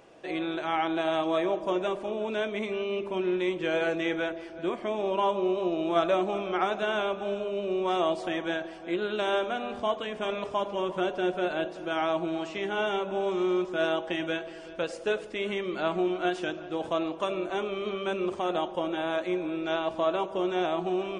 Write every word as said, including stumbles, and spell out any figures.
الأعلى ويقذفون من كل جانب دحورا ولهم عذاب واصب إلا من خطف الخطفة فأتبعه شهاب ثاقب فاستفتهم أهم أشد خلقا أم من خلقنا إنا خلقناهم